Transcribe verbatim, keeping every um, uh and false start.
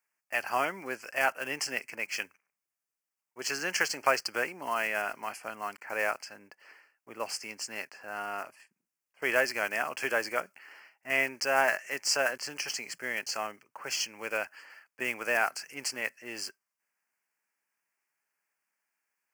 at home without an internet connection, which is an interesting place to be. My uh, my phone line cut out and we lost the internet uh, three days ago now, or two days ago, and uh, it's uh, it's an interesting experience. I question whether being without internet is